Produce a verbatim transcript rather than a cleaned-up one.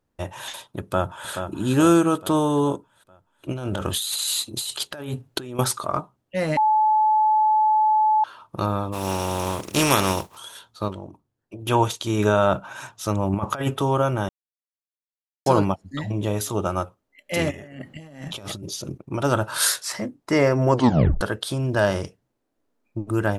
やっぱ、いろいろと、なんだろう、し、しきたりと言いますか？ええ、あのー今の、その、常識が、その、まかり通らないとこそうでろまですね。飛んじゃいそうだなっていうええ、ええ、気がするんですよね。まあ、だから、せめて戻ったら近代ぐらい